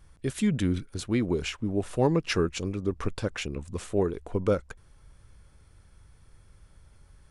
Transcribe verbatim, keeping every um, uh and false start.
If you do as we wish, we will form a church under the protection of the fort at Quebec.